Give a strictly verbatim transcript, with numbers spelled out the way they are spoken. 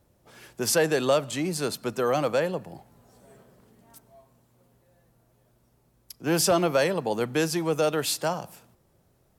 that say they love Jesus, but they're unavailable. They're just unavailable. They're busy with other stuff.